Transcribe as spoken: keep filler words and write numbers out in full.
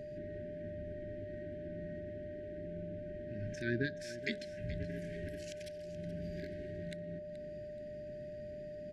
So that's it.